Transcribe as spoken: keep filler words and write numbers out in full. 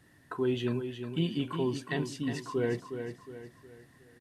equation E equals mc squared